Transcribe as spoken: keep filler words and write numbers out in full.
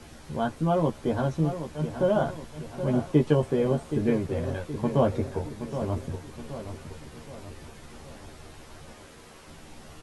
まあ、集まろうっていう話になったら、まあ、日程調整をするみたいなことは結構します。